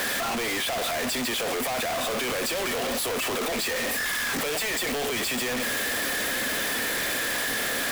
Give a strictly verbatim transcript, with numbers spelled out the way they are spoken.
他为上海经济社会发展和对外交流做出的贡献。本届进博会期间，